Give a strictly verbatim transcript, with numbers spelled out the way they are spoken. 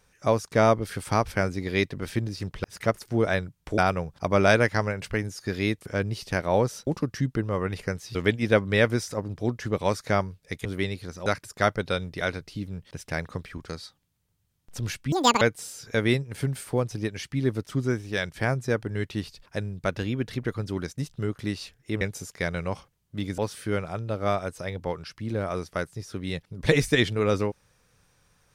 Ausgabe für Farbfernsehgeräte befindet sich in Planung. Es gab wohl eine Planung, aber leider kam ein entsprechendes Gerät äh, nicht heraus. Prototyp bin mir aber nicht ganz sicher. Also wenn ihr da mehr wisst, ob ein Prototyp herauskam, erkennt so wenig das auch. Es gab ja dann die Alternativen des kleinen Computers. Zum Spiel der bereits erwähnten fünf vorinstallierten Spiele wird zusätzlich ein Fernseher benötigt. Ein Batteriebetrieb der Konsole ist nicht möglich. Eben kennst es gerne noch. Wie gesagt, Ausführen anderer als eingebauten Spiele. Also es war jetzt nicht so wie eine PlayStation oder so.